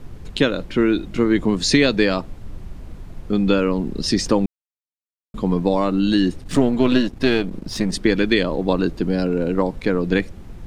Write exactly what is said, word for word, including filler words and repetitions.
Tror du tror vi kommer få se det under de sista omgångarna? Kommer vara lite, frångå lite sin spelidé och vara lite mer rakare och direkt